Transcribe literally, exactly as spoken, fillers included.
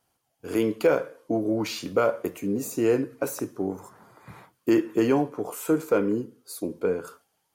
Rinka Urushiba est une lycéenne assez pauvre, et ayant pour seule famille son père.